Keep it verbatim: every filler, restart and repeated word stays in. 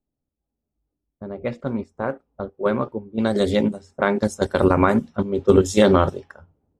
En aquesta amistat, el poema combina llegendes franques de Carlemany amb mitologia nòrdica.